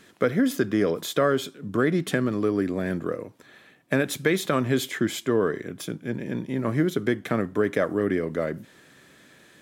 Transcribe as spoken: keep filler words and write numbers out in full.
But here's the deal. It stars Brady Tim and Lily Landro, and it's based on his true story. It's and, and you know, he was a big kind of breakout rodeo guy.